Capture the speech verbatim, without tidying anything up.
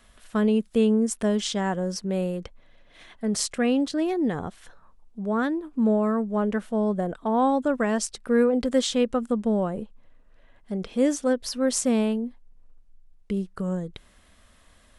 Funny things those shadows made, and strangely enough, one more wonderful than all the rest grew into the shape of the boy, and his lips were saying, "Be good."